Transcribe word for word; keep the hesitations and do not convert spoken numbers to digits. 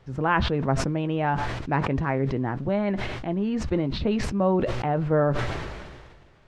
His Lashley at WrestleMania. McIntyre did not win, and he's been in chase mode ever